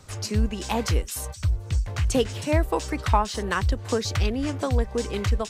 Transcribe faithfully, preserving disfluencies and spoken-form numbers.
to the edges. Take careful precaution not to push any of the liquid into the